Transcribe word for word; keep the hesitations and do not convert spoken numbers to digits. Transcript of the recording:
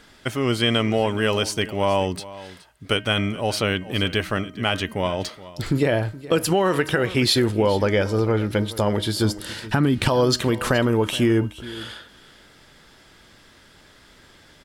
If it was in a more realistic world, but then also in a different magic world. Yeah, it's more of a cohesive world, I guess, as opposed to Adventure Time, which is just how many colors can we cram into a cube?